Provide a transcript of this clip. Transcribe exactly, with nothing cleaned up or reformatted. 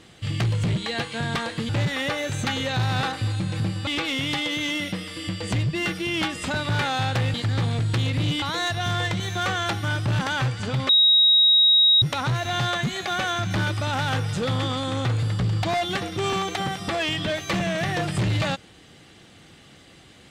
Siaga Indonesia जिंदगी सवार नौकरी हमारा इमाम बाजू हमारा इमाम बाजू कोल तू न कोई लगे सिया